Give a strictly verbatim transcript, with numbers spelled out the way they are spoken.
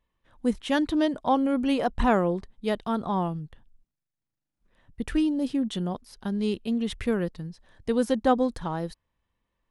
with gentlemen honourably apparelled yet unarmed. Between the Huguenots and the English Puritans there was a double tie